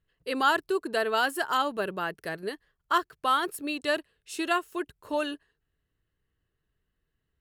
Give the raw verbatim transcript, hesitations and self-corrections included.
عمارتُک دروازٕ آو برباد کرنہٕ، اکھ پانٛژ میٹر شُراہ فُٹ کھوٚل